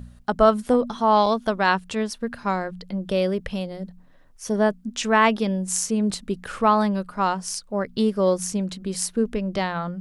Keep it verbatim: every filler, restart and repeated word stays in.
Above the hall the rafters were carved and gaily painted, so that dragons seemed to be crawling across or eagles seemed to be swooping down.